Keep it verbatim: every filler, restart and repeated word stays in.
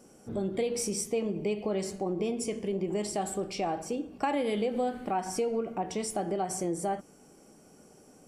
întreg sistem de corespondențe prin diverse asociații care relevă traseul acesta de la senzație.